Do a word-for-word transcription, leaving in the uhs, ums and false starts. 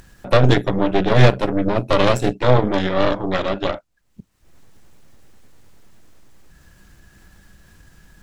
Tarde, como yo ya había terminado tareas y todo, me iba a jugar allá.